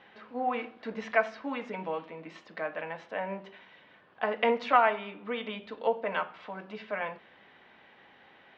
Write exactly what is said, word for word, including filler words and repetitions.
who we, to discuss who is involved in this togetherness and, uh, and try really to open up for different